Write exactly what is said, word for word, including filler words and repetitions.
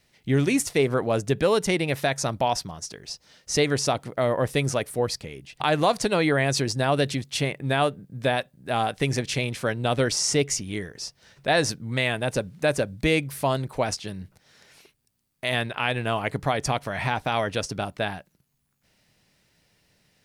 Your least favorite was debilitating effects on boss monsters, save or suck, or, or things like Force Cage. I'd love to know your answers now that you've cha- now that uh, things have changed for another six years. That is, man, that's a that's a big fun question, and I don't know. I could probably talk for a half hour just about that.